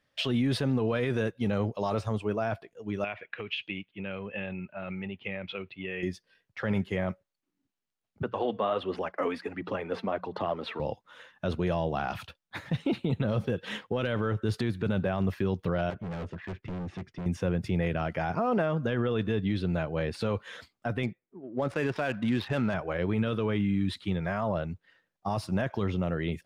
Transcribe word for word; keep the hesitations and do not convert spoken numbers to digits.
actually use him the way that, you know, a lot of times we laugh at, we laugh at coach speak, you know, in um, mini camps, O T As, training camp. But the whole buzz was like, oh, he's going to be playing this Michael Thomas role, as we all laughed. You know, that whatever, this dude's been a down the field threat, you know, it's a fifteen, sixteen, seventeen, eight-odd guy. Oh, no, they really did use him that way. So I think once they decided to use him that way, we know the way you use Keenan Allen, Austin Eckler's an underneath